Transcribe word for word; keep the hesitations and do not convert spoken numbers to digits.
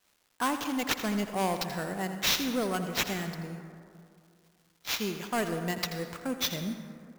I can explain it all to her, and she will understand me." She hardly meant to reproach him,